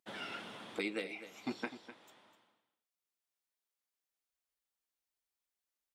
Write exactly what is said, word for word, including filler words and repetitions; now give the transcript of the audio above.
Be there.